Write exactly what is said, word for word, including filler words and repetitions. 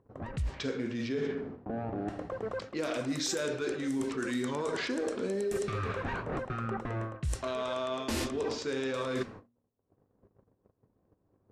Techno D J. Yeah, and he said that you were pretty hot shit, mate. Uh, what say I...